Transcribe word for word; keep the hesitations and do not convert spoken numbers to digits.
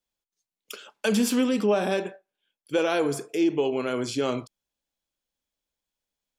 I'm just really glad that I was able, when I was young,